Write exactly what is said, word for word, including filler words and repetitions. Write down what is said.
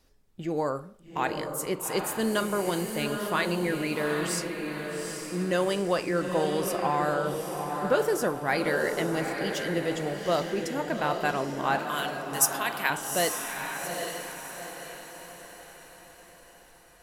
your audience. It's it's the number one thing, finding your readers, knowing what your goals are, both as a writer and with each individual book. We talk about that a lot on this podcast, but